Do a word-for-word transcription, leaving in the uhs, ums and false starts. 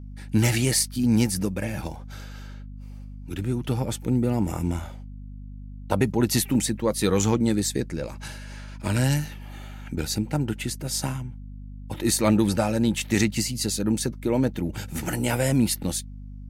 nevěstí nic dobrého. Kdyby u toho aspoň byla máma. Ta by policistům situaci rozhodně vysvětlila. Ale byl jsem tam dočista sám. Od Islandu vzdálený čtyři tisíce sedm set kilometrů v mrňavé místnosti.